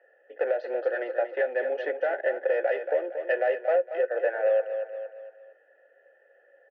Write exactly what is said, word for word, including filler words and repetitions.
y la sincronización de música entre el iPhone, el iPad y el ordenador.